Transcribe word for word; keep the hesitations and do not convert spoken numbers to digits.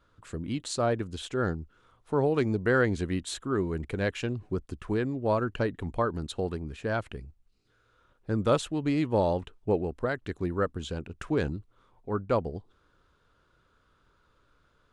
from each side of the stern for holding the bearings of each screw in connection with the twin watertight compartments holding the shafting. And thus will be evolved what will practically represent a twin or double